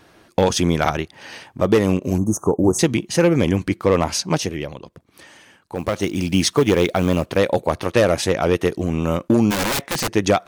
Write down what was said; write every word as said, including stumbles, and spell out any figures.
o similari. Va bene un, un disco U S B, sarebbe meglio un piccolo N A S, ma ci arriviamo dopo. Comprate il disco, direi almeno tre o quattro tera. Se avete un, un Mac siete già